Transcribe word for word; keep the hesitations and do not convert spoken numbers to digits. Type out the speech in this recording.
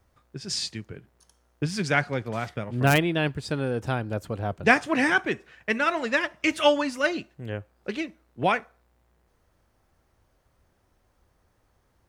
This is stupid. This is exactly like the last Battlefront. ninety-nine percent of the time, that's what happens. That's what happens. And not only that, it's always late. Yeah. Again, why?